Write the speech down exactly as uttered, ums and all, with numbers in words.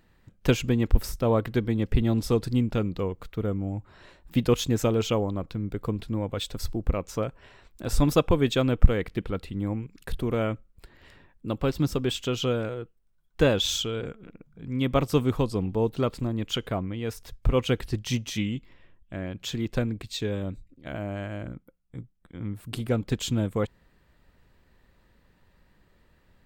też by nie powstała, gdyby nie pieniądze od Nintendo, któremu widocznie zależało na tym, by kontynuować tę współpracę. Są zapowiedziane projekty Platinum, które, no powiedzmy sobie szczerze, też nie bardzo wychodzą, bo od lat na nie czekamy. Jest Project G G, czyli ten, gdzie gigantyczne właśnie